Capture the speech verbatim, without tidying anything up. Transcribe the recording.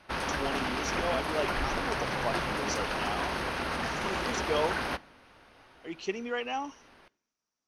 twenty years ago, I'd be like, I don't know what the fuck he looks like now. twenty years ago? Are you kidding me right now?